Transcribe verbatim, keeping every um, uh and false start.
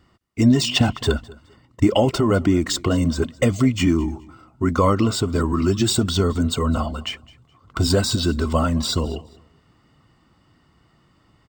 In this chapter, the Alter Rebbe explains that every Jew, regardless of their religious observance or knowledge, possesses a divine soul.